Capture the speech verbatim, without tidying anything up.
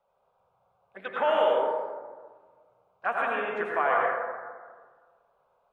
In the cold, that's when you need your fire.